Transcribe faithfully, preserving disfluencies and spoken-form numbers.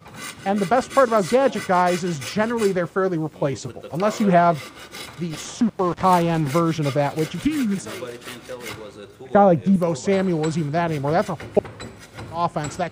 And the best part about Gadget Guys is generally they're fairly replaceable, unless you have the super high-end version of that, which you can't even say a guy like Deebo Samuel isn't even that anymore. That's a full offense. That